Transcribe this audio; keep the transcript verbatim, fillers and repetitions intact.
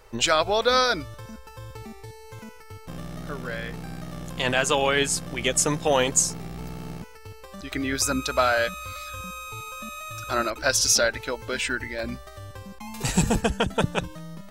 Job well done! Hooray. And as always, we get some points. You can use them to buy, I don't know, pesticide to kill bushroot again.